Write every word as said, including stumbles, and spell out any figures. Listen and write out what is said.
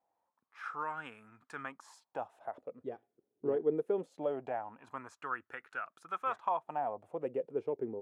trying to make stuff happen. Yeah. Right, when the film slowed down is when the story picked up. So the first yeah. half an hour before they get to the shopping mall,